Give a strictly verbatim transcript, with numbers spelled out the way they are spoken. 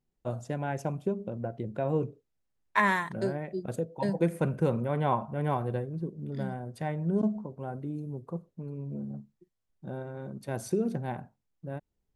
Ờ, xem ai xong trước và đạt điểm cao hơn. À, ừ, Đấy, ừ, và sẽ có một ừ, cái phần thưởng nho nhỏ nho nhỏ gì đấy, ví dụ như ừ, là chai nước hoặc là đi một cốc ừ, ờ, trà sữa chẳng hạn. Đấy.